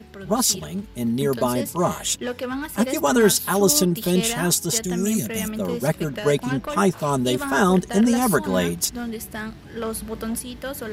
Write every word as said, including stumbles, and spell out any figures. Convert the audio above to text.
rustling in nearby brush. AccuWeather's Allison Finch has the story about the record-breaking python they found in the Everglades.